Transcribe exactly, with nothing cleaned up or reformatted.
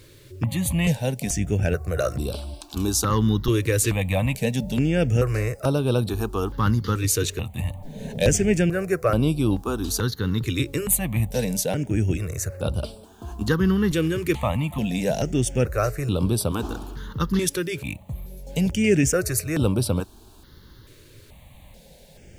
जिसने हर किसी को हैरत में डाल दिया। मिसाओ मोतो एक ऐसे वैज्ञानिक हैं जो दुनिया भर में अलग अलग जगह पर पानी पर रिसर्च करते हैं। ऐसे में जमजम के पानी के ऊपर रिसर्च करने के लिए इनसे बेहतर इंसान कोई हो ही नहीं सकता था। जब इन्होंने जमजम के पानी को लिया तो उस पर काफी लंबे समय तक अपनी स्टडी की। इनकी ये रिसर्च इसलिए लंबे समय